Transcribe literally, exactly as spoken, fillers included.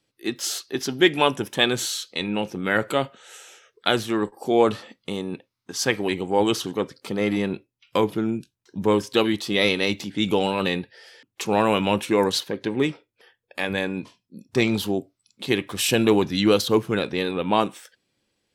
it's it's a big month of tennis in North America. As we record in the second week of August, we've got the Canadian Open, both W T A and A T P going on in Toronto and Montreal respectively. And then things will hit a crescendo with the U S Open at the end of the month.